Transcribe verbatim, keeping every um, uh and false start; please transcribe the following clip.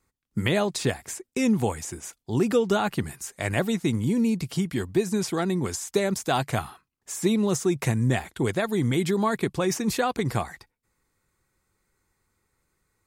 Mail checks, invoices, legal documents, and everything you need to keep your business running with Stamps dot com. Seamlessly connect with every major marketplace and shopping cart.